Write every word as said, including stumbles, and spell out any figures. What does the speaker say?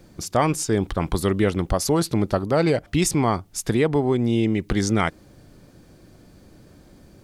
станциям, там, по зарубежным посольствам и так далее, письма с требованиями признать